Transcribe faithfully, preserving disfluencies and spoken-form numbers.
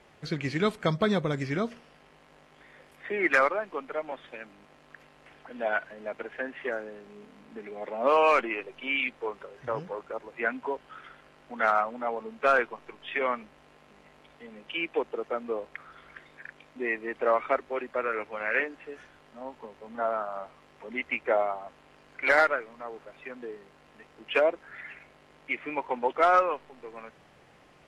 ¿Es el Kicillof? ¿Campaña para Kicillof? Sí, la verdad encontramos en, en, la, en la presencia del, del gobernador y del equipo, encabezado uh-huh. por Carlos Bianco, una, una voluntad de construcción en equipo, tratando de, de trabajar por y para los bonaerenses, ¿no? con, con una política clara, con una vocación de, de escuchar, y fuimos convocados junto con